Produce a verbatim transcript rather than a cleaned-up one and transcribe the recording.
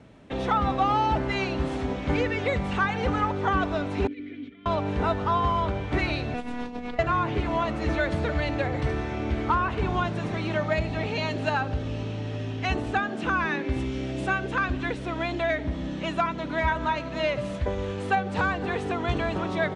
Control of all things, even your tiny little problems. He's in control of all things. And all he wants is your surrender. All he wants is for you to raise your hands up. And sometimes, sometimes your surrender is on the ground like this. Sometimes your surrender is with your